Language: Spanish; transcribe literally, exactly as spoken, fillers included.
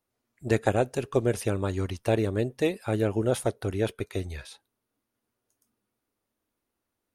De carácter comercial mayoritariamente, hay algunas factorías pequeñas.